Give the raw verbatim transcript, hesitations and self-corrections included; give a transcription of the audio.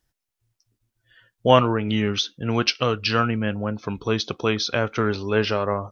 Wandering years, in which a journeyman went from place to place after his leisure.